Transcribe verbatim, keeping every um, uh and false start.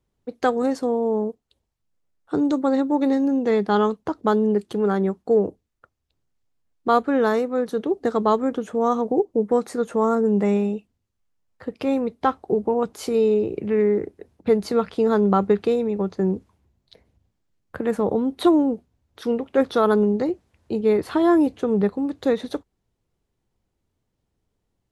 있다고 해서 한두 번 해보긴 했는데 나랑 딱 맞는 느낌은 아니었고, 마블 라이벌즈도 내가 마블도 좋아하고 오버워치도 좋아하는데 그 게임이 딱 오버워치를 벤치마킹한 마블 게임이거든. 그래서 엄청 중독될 줄 알았는데 이게 사양이 좀 내 컴퓨터에 최적